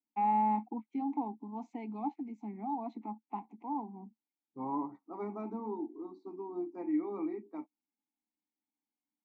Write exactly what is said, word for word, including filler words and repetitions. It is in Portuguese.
Ah, curti um pouco. Você gosta de São João? Gosta de ir para Parque do Povo? Gosto. Na verdade, eu, eu sou do interior ali,